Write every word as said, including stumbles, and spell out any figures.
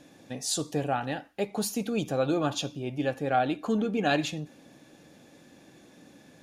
sotterranea è costituita da due marciapiedi laterali con due binari centrali.